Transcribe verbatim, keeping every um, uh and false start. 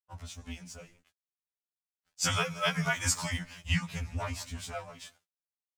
purpose for being saved. So let, let me make this clear. You can waste your salvation.